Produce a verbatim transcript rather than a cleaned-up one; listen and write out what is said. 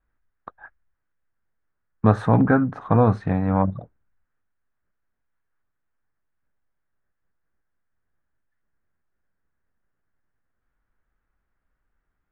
بس هو بجد خلاص يعني هو.